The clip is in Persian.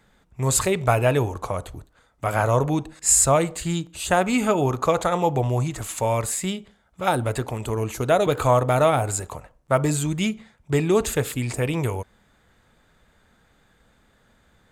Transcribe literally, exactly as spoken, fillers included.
نسخه بدل اورکات بود و قرار بود سایتی شبیه اورکات اما با محیط فارسی و البته کنترل شده رو به کاربرا عرضه کنه و به زودی به لطف فیلترینگ